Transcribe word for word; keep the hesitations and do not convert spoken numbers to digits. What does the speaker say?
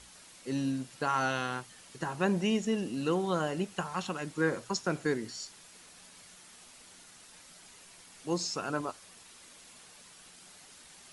ال بتاع بتاع فان ديزل اللي هو ليه بتاع عشر اجزاء، فاست اند فيريوس. بص انا ما